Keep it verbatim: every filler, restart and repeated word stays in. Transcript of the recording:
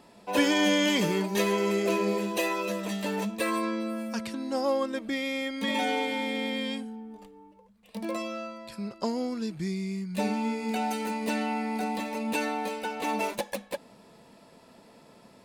Be me. I can only be me. Can only be me.